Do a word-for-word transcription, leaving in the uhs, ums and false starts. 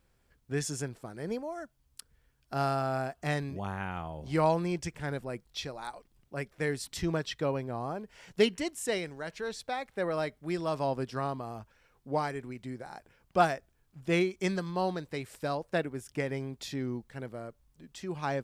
this isn't fun anymore. Uh, and wow, y'all need to kind of like chill out. Like there's too much going on. They did say in retrospect, they were like, we love all the drama. Why did we do that? But they, in the moment, they felt that it was getting to kind of a too high of